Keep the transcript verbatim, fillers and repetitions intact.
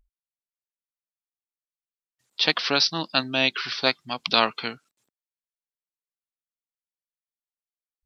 Check Fresnel and make Reflect Map darker.